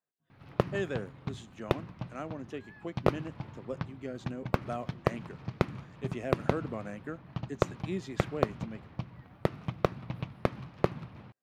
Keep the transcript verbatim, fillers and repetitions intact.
Hey there, this is John, and I want to take a quick minute to let you guys know about Anchor. If you haven't heard about Anchor, it's the easiest way to make